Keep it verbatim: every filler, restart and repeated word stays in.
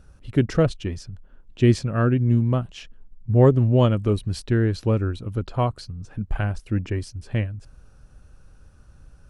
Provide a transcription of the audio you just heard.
He could trust Jason. Jason already knew much. More than one of those mysterious letters of the toxins had passed through Jason's hands.